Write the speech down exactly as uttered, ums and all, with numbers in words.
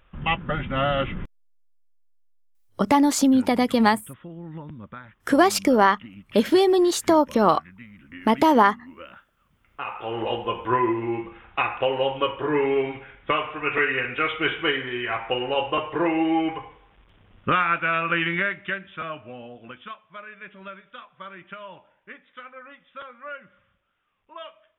お楽しみいただけます。詳しくは エフエム 西東京または Apple on the broom, apple on the broom, fell from a tree and just missed me, the apple on the broom. That uh, leaning against a wall, it's not very little and it's not very tall, it's trying to reach the roof. Look!